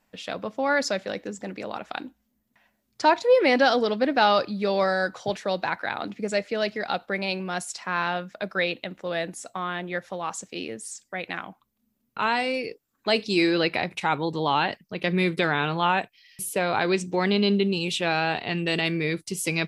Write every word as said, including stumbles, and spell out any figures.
the show before. So I feel like this is going to be a lot of fun. Talk to me, Amanda, a little bit about your cultural background, because I feel like your upbringing must have a great influence on your philosophies right now. I, like you, like I've traveled a lot, like I've moved around a lot. So I was born in Indonesia and then I moved to Singapore